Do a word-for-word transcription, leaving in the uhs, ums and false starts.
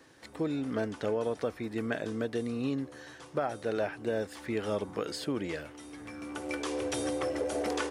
كل من تورط في دماء المدنيين بعد الأحداث في غرب سوريا.